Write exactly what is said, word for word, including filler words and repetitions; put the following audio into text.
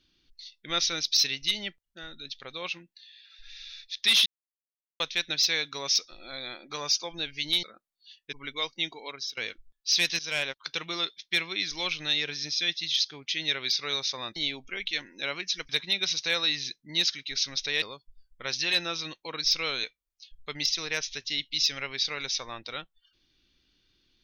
И мы остановились посередине. Давайте продолжим. В тысяча девятьсот в ответ на все голос, э, голословные обвинения опубликовал книгу «Ор Исраэль. Свет Израиля», в которой было впервые изложено и разнесено этическое учение Рав Исроэля Саланта. И упреки Равителя. Эта книга состояла из нескольких самостоятельных. В разделе, назван «Ор Исраэль», поместил ряд статей и писем Рава Исроэля Салантера.